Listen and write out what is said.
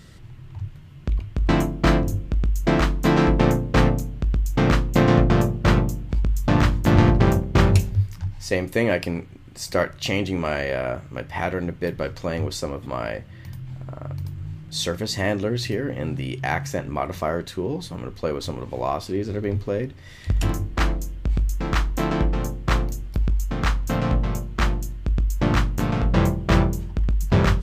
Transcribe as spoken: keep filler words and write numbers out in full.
Same thing, I can start changing my uh, my pattern a bit by playing with some of my uh, surface handlers here in the accent modifier tool. So I'm going to play with some of the velocities that are being played.